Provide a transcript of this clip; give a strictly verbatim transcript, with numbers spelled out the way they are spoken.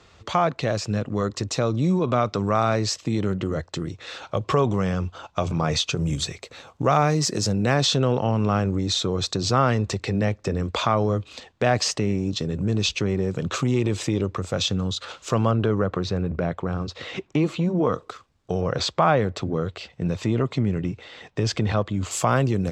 podcast network to tell you about the Rise Theater Directory, a program of Maestro Music. Rise is a national online resource designed to connect and empower backstage and administrative and creative theater professionals from underrepresented backgrounds. If you work or aspire to work in the theater community, this can help you find your next